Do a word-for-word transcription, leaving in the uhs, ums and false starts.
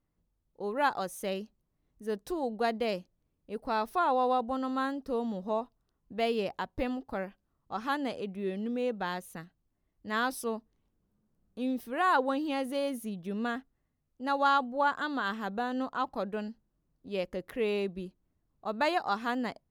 Owura ɔsɛe, dze too gua dɛ ekuafo a wɔwɔ Bonomantow mu hɔ bɛyɛ apem kor, ɔha na eduonum ebiasa. Naaso mfir a wohia dze edzi dwuma na wɔaboa ama ahaban no akɔ do no yɛ kakraa bi. Ɔbɛyɛ ɔha na